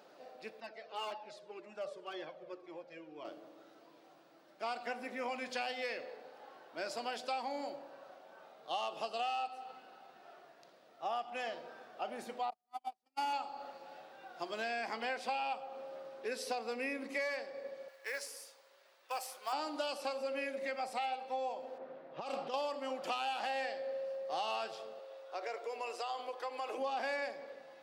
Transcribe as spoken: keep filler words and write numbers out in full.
जितना कि आज इस मौजूदा सूबाई हुकूमत के होते हुआ है। कारकर्दगी होनी चाहिए। मैं समझता हूँ आप हजरात, आपने अभी सिपाहीनामा सुना। हमने हमेशा इस सरजमीन के, इस पसमानदा सरजमीन के मसाइल को हर दौर में उठाया है। आज अगर कोई इल्ज़ाम मुकम्मल हुआ है